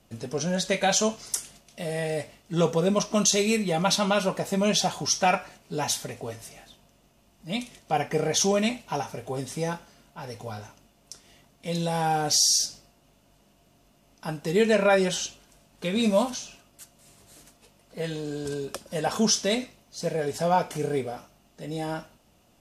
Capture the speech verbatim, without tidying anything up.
Pues en este caso eh, lo podemos conseguir y a más a más lo que hacemos es ajustar las frecuencias, ¿eh? para que resuene a la frecuencia adecuada. En las anteriores radios que vimos, el, el ajuste se realizaba aquí arriba. Tenía